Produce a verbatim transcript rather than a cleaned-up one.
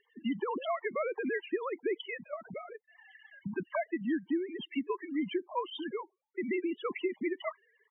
you don't talk about it, then they feel like they can't talk about it. The fact that you're doing this, people can read your posts and go, hey, maybe it's okay for me to talk.